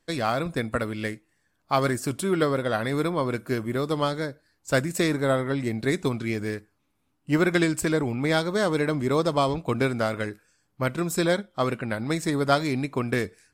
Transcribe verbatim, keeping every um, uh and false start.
யாரும் தென்படவில்லை. அவரை சுற்றியுள்ளவர்கள் அனைவரும் அவருக்கு விரோதமாக சதி செய்கிறார்கள் என்றே தோன்றியது. இவர்களில் சிலர் உண்மையாகவே அவரிடம் விரோத பாவம் கொண்டிருந்தார்கள். மற்றும் சிலர் அவருக்கு நன்மை செய்வதாக எண்ணிக்கொண்டு